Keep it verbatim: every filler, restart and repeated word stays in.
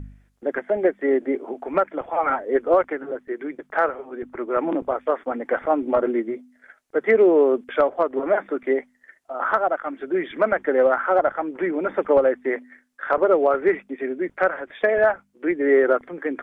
لکه څنګه چې د حکومت لخوا ادعا کېدله چې دوی د طرح او د پروګرامونو په اساس باندې کسان ګمارلي دي په تیرو شاوخوا دوه میاشتو کې هغه رقم چې دوی ژمنه کړې وه هغه رقم دوی ونه سو کولی چې خبره واضح کړي چې دوی طرح څه شی ده دوی د راتلونکي